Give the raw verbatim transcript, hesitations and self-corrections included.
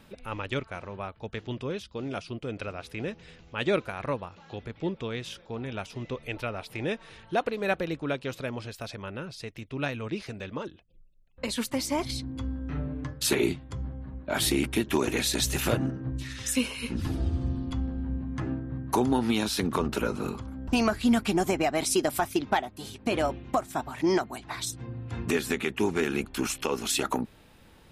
a mallorca arroba cope punto es con el asunto entradas cine, mallorca arroba cope punto es con el asunto entradas cine. La primera película que os traemos esta semana se titula El origen del mal. ¿Es usted Serge? Sí. Así que tú eres Estefan. Sí. ¿Cómo me has encontrado? Imagino que no debe haber sido fácil para ti, pero por favor, no vuelvas. Desde que tuve el ictus todo se ha complicado.